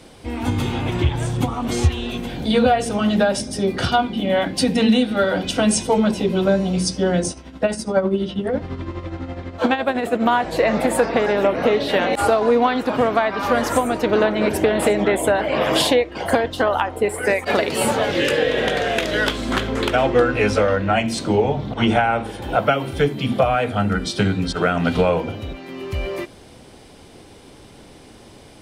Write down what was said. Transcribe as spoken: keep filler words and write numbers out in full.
You guys wanted us to come here to deliver a transformative learning experience. That's why we're here. Melbourne is a much anticipated location, so we wanted to provide a transformative learning experience in this uh, chic, cultural, artistic place. Melbourne is our ninth school. We have about fifty-five hundred students around the globe.